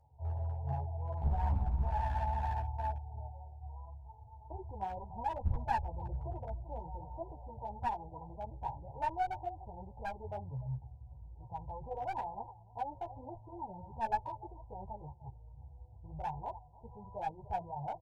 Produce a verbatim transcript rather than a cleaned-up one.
Ultima originale puntata delle celebrazioni per i centocinquanta anni dell'Unità d'Italia, la nuova canzone di Claudio Baglioni. Il cantautore romano ha infatti messo in musica la Costituzione italiana. Il brano, che si intitola L'Italia è,